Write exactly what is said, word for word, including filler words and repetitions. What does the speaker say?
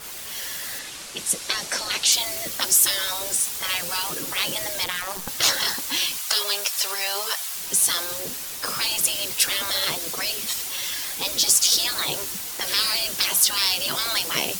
It's a collection of songs that I wrote right in the middle, going through some crazy trauma and grief and just healing the very best way, the only way